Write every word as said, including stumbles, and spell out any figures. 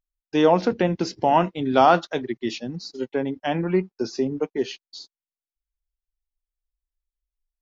They also tend to spawn in large aggregations, returning annually to the same locations.